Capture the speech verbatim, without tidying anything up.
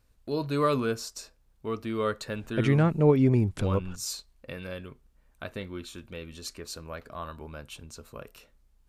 we'll do our list. We'll do our ten through. I do not know what you mean, Philip. Ones, and then I think we should maybe just give some like honorable mentions of like